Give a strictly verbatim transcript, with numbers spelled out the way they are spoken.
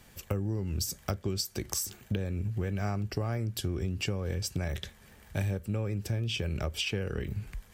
a room's acoustics, then when I'm trying to enjoy a snack, I have no intention of sharing.